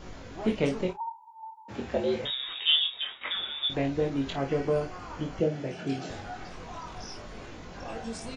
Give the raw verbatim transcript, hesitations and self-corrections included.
It can take typically abandoned rechargeable lithium batteries.